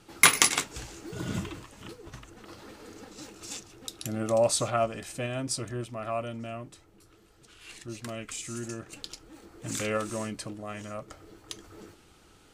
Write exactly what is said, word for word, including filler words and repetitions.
And it'll also have a fan. So here's my hot end mount. Here's my extruder. And they are going to line up.